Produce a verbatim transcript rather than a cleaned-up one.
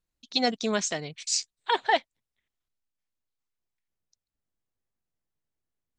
いきなり来ましたね。